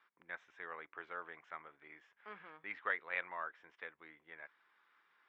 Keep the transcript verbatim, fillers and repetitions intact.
necessarily preserving some of these mm-hmm. these great landmarks. Instead, we, you know,